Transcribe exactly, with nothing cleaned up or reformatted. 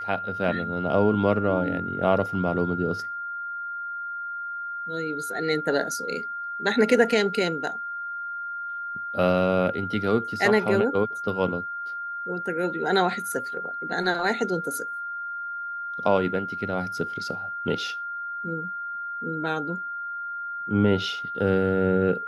حق فعلا، انا اول مرة يعني اعرف المعلومة دي اصلا. طيب اسألني انت بقى سؤال. ده احنا كده كام كام بقى؟ آه انتي جاوبتي انا صح وانا جاوبت جاوبت غلط. وانت جاوب، يبقى انا واحد صفر بقى، يبقى انا واحد وانت صفر. اه يبقى انتي كده واحد صفر صح، ماشي. مم. اللي بعده. ماشي. آه